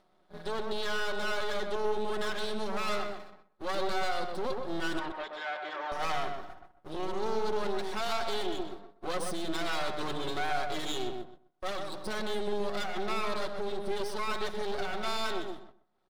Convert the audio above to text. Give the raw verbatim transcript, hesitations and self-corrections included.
الدنيا لا يدوم نعيمها ولا تؤمن فجائعها، غرور حائل وسناد مائل، فاغتنموا أعماركم في صالح الأعمال